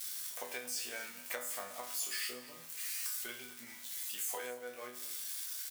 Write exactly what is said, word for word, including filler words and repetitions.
potenziellen Gaffern abzuschirmen, bildeten die Feuerwehrleute